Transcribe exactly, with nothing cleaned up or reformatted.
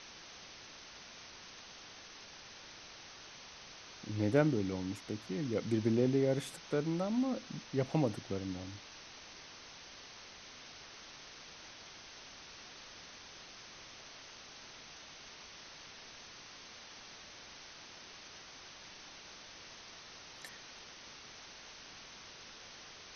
Neden böyle olmuş peki? Ya birbirleriyle yarıştıklarından mı, yapamadıklarından mı?